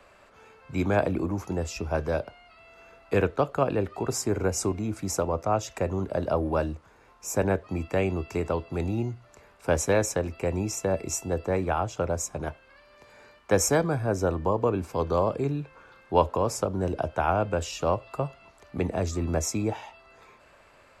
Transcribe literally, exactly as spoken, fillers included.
دماء الألوف من الشهداء. ارتقى إلى الكرسي الرسولي في سبعة عشر كانون الأول سنة مئتين وثلاثة وثمانين فساس الكنيسة اثنتي عشر سنة. تسامى هذا البابا بالفضائل وقاس من الأتعاب الشاقة من أجل المسيح